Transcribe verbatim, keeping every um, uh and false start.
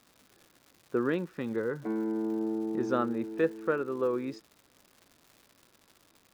The ring finger is on the fifth fret of the low E